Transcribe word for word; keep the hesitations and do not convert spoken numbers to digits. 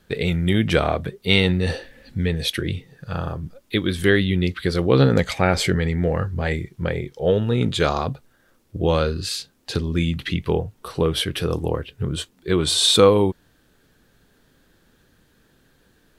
a new job in ministry. Um, it was very unique because I wasn't in the classroom anymore. My my only job was to lead people closer to the Lord. It was it was so